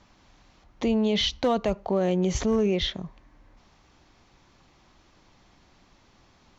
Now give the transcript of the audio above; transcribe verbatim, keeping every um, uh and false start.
ты ничто такое не слышал